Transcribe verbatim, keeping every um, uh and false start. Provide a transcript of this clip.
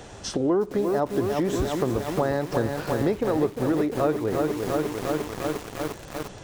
slurping out the juices from the plant and making it look really ugly.